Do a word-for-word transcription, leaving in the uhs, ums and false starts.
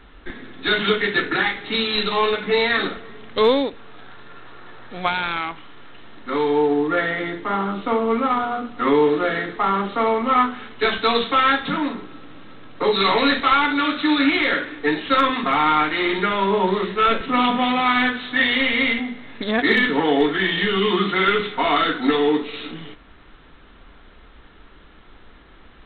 Just look at the black keys on the piano. Oh. Wow. Do, re, fa, sol, la. Do, re, fa, sol, la. Just those five tunes. Those are the only five notes you'll hear. And somebody knows the trouble I've seen. Yep. It only uses five notes.